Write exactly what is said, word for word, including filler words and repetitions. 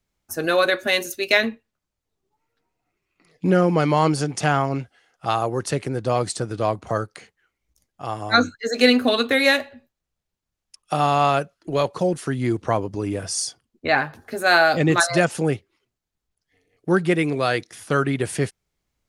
So no other plans this weekend? No, my mom's in town. Uh, we're taking the dogs to the dog park. Um, How's, is it getting cold up there yet? Uh, well, cold for you, probably, yes. Yeah, because uh, and it's my- definitely we're getting like thirty to fifty